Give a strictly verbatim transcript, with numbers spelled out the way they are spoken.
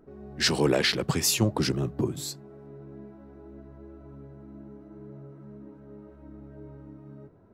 Je relâche la pression que je m'impose.